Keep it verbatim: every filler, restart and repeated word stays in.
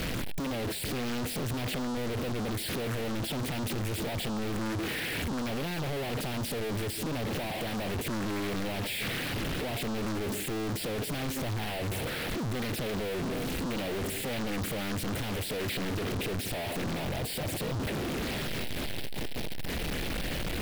you know, experience as much anymore with everybody's schedule. I mean, sometimes we'll just watch a movie. You know, we don't have a whole lot of time, so we'll just, you know, plop down by the T V and watch watch a movie with food. So it's nice to have dinner table, you know, with family and friends and conversation and get the kids talking and all that stuff too.